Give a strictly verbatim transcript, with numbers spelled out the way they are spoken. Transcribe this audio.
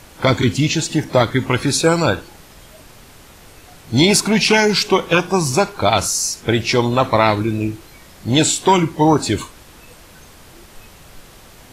как этических, так и профессиональных. Не исключаю, что это заказ, причем направленный не столь против